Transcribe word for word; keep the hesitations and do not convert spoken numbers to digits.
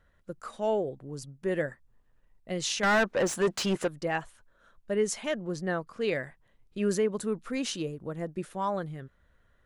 The cold was bitter, as sharp as the teeth of death, but his head was now clear. He was able to appreciate what had befallen him.